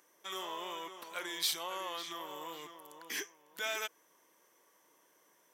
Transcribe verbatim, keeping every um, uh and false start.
پریشان